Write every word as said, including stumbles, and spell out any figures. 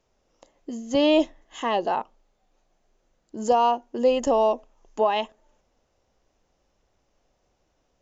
The Heather. The little boy.